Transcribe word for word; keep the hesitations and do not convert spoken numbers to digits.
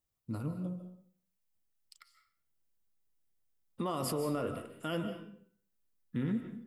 なるほど。まあ、そうなるね。あ、ん